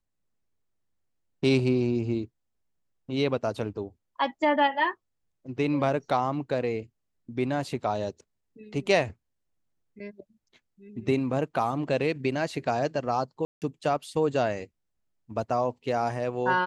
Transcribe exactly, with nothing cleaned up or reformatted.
ही ही ही ही ये बता चल तू। अच्छा दादा। दिन भर पूछ। काम करे बिना शिकायत। ठीक हम्म। है। हम्म। हम्म। दिन भर काम करे बिना शिकायत, रात को चुपचाप सो जाए। बताओ क्या है वो। हाँ।